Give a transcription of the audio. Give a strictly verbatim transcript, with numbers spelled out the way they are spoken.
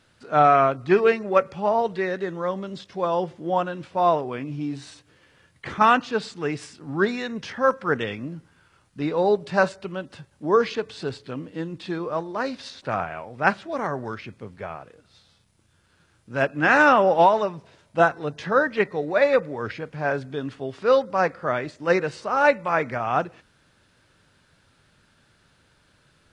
uh, doing what Paul did in Romans twelve, one and following. He's consciously reinterpreting the Old Testament worship system into a lifestyle. That's what our worship of God is. That now all of that liturgical way of worship has been fulfilled by Christ, laid aside by God.